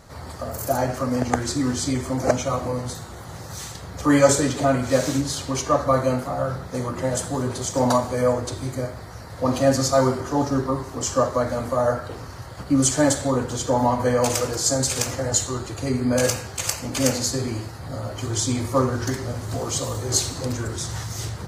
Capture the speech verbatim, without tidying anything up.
uh, died from injuries he received from gunshot wounds. Three Osage County deputies were struck by gunfire. They were transported to Stormont Vale in Topeka. One Kansas Highway Patrol trooper was struck by gunfire. He was transported to Stormont Vale, but has since been transferred to K U Med in Kansas City uh, to receive further treatment for some of his injuries.